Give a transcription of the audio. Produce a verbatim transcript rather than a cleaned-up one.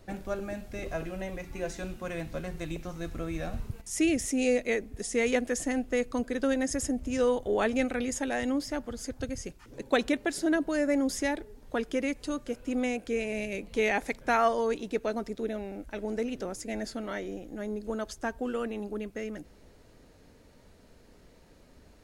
eventualmente abrir una investigación por eventuales delitos de probidad? Sí, sí, eh, si hay antecedentes concretos en ese sentido o alguien realiza la denuncia, por cierto que sí. Cualquier persona puede denunciar cualquier hecho que estime que, que ha afectado y que pueda constituir un, algún delito, así que en eso no hay, no hay ningún obstáculo ni ningún impedimento.